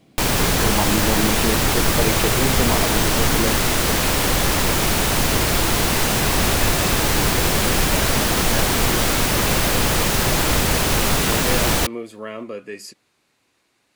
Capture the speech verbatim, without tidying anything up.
शेतकऱ्यांचे मला moves around, but they